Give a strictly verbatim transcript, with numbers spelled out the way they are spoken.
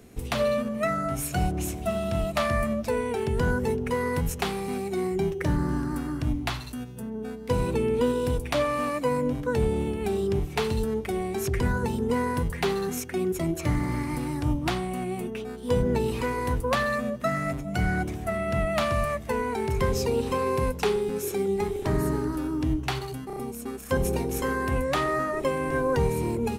Six feet under, all the gods dead and gone. Bitter regret and blurring fingers crawling across screens and tile work. You may have won, but not forever. Touchy head you soon have found. Footsteps are louder when